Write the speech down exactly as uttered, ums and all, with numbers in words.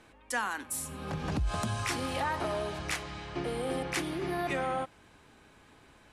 Dance.